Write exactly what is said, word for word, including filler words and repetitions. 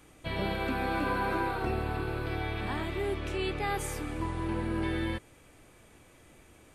歩き出す